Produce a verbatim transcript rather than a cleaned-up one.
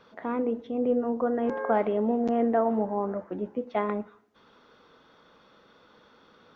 kandi ikindi nubwo nayitwariyemo umwenda w'umuhondo ku giti cyanjye